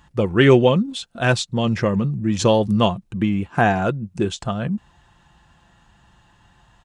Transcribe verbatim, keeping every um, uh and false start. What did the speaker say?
"The real ones?" asked Moncharmin, resolved not to be had this time.